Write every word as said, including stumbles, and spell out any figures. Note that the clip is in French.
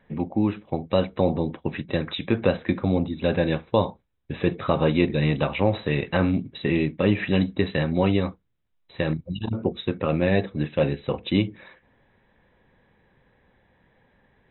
beaucoup, je prends pas le temps d'en profiter un petit peu parce que, comme on disait la dernière fois, le fait de travailler, de gagner de l'argent, c'est un, c'est pas une finalité, c'est un moyen. C'est un moyen pour se permettre de faire des sorties.